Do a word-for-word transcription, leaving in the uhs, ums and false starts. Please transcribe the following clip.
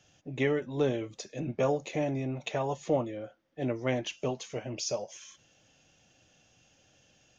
Garrett lived in Bell Canyon, California in a ranch built for himself.